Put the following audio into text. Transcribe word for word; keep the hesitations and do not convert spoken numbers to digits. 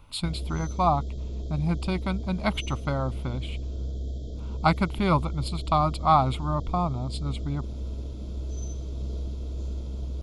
since three o'clock and had taken an extra fare of fish. I could feel that Missus Todd's eyes were upon us as we